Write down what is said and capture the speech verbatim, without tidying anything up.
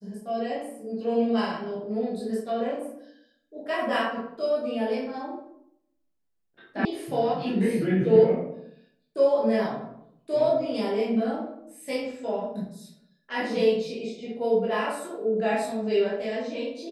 Restaurantes, entrou numa, num, num dos restaurantes, o cardápio todo em alemão, tem fotos, to, to, não, todo em alemão, sem fotos. A gente esticou o braço, o garçom veio até a gente